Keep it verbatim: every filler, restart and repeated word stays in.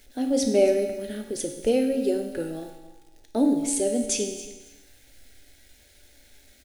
I was married when I was a very young girl, only seventeen.